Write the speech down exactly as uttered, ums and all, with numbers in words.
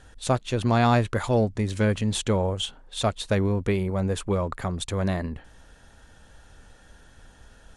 Such as my eyes behold these virgin stores, such they will be when this world comes to an end.